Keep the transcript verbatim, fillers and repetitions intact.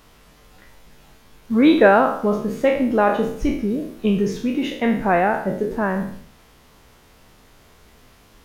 Riga was the second largest city in the Swedish Empire at the time.